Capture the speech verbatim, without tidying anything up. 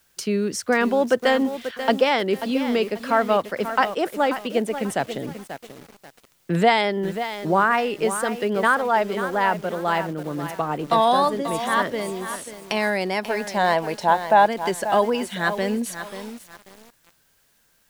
to scramble. But then, again, if you make a carve-out for, if, uh, if life begins at conception, then why is something not alive in the lab but alive in a woman's body? That All this happens, sense. Erin, every time we talk about it, this always happens